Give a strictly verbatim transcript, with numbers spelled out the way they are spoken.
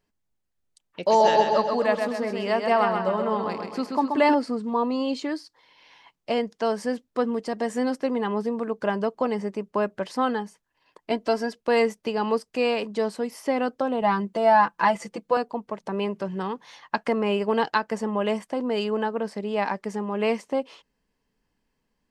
o, o- o Exacto. curar sus heridas de abandono, eh, sus complejos, sus mommy issues. Entonces, pues muchas veces nos terminamos involucrando con ese tipo de personas. Entonces, pues digamos que yo soy cero tolerante a, a ese tipo de comportamientos, ¿no? A que me diga una, a que se moleste y me diga una grosería, a que se moleste